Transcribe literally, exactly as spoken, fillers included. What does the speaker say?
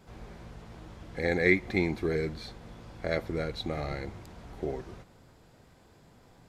and eighteen threads. Half of that's nine, quarter.